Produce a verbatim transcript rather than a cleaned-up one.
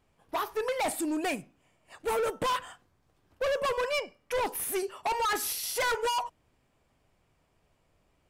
wàá fi mí lẹ̀ sunu lẹ́yìn wọ́n ló bá wọ́n ló bá mo ní dọ̀tí ọmọ aṣẹ́wó.